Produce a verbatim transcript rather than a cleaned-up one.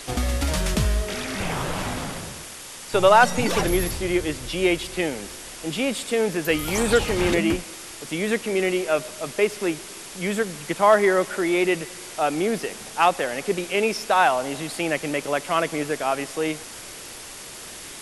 So the last piece of the Music Studio is G H Tunes. And G H Tunes is a user community. It's a user community of, of basically user Guitar Hero created uh, music out there. And it could be any style. And as you've seen, I can make electronic music, obviously.